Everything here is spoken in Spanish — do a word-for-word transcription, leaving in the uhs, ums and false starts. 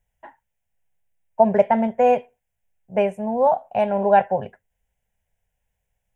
completamente desnudo en un lugar público.